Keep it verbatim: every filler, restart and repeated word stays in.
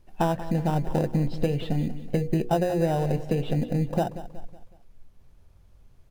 Oxnazodporten Station is the other railway station in Klepp.